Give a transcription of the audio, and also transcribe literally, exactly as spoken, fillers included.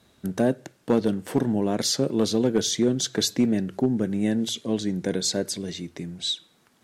Poden formular-se les al·legacions que estimen convenients els interessats legítims.